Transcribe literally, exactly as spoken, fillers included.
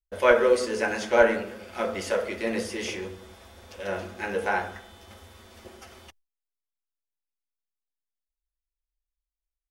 Fibrosis and scarring of the subcutaneous tissue uh, and the fat.